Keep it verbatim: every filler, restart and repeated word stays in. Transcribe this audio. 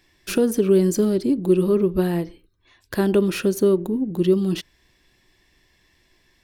Omushozi Rwenzori guriho orubaare kandi omushozi ogu guri omu